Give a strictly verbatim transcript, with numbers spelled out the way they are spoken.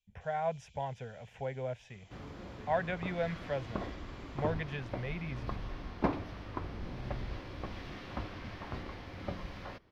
proud sponsor of Fuego F C. R W M Fresno, mortgages made easy.